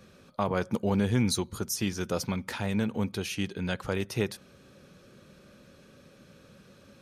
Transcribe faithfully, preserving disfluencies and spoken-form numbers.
arbeiten ohnehin so präzise, dass man keinen Unterschied in der Qualität